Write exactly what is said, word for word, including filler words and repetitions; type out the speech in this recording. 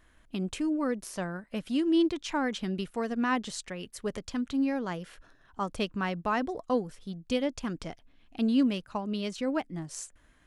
In two words, sir, if you mean to charge him before the magistrates with attempting your life, I'll take my Bible oath he did attempt it, and you may call me as your witness."